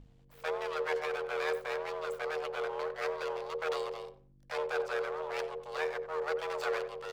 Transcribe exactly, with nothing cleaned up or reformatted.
ಸೈನ್ಯ ವೆಬ್ಸೈಟ್ ಅಂದರೆ ಸಾಮಾನ್ಯ ಸಲಹೆಗಳನ್ನು ಆನ್ಲೈನ್ನಲ್ಲಿ ಪಡೆಯಿರಿ. ಅಂತರ್ಜಾಲವು ಮಾಹಿತಿಯ ಅಪೂರ್ವ ಖನಿಜವಾಗಿದೆ.